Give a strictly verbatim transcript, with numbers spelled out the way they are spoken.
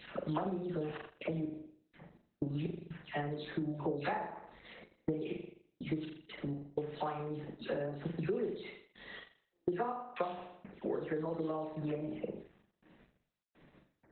money for and and to go back, they used to find uh, security. The job was not allowed to do anything.